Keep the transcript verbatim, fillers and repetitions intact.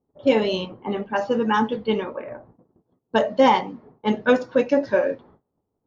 carrying an impressive amount of dinnerware. But then an earthquake occurred.